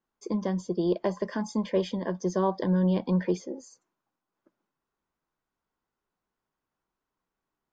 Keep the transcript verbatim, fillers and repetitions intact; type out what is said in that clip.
in density as the concentration of dissolved ammonia increases.